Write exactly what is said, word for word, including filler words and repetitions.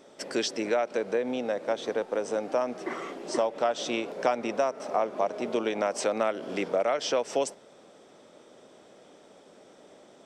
câștigate de mine ca și reprezentant sau ca și candidat al Partidului Național Liberal și au fost